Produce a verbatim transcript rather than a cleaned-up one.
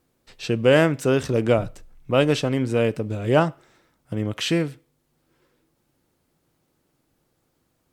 שבהם צריך לגעת. ברגע שאני מזהה את הבעיה, אני מקשיב,